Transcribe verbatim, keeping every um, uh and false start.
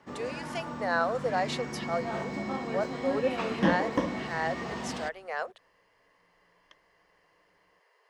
Do you think now that I shall tell you what motive we had had in starting out?